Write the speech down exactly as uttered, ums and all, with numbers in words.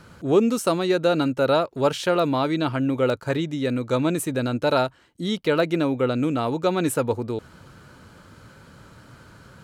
ಒಂದು ಸಮಯದ ನಂತರ ವರ್ಷಳ ಮಾವಿನ ಹಣ್ಣುಗಳ ಖರೀದಿಯನ್ನು ಗಮನಿಸಿದ ನಂತರ ಈ ಕೆಳಗಿನವುಗಳನ್ನು ನಾವು ಗಮನಿಸಬಹುದು.